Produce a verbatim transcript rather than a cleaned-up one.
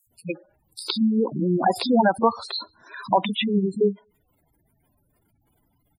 qui ont assis à la porte en toute humilité.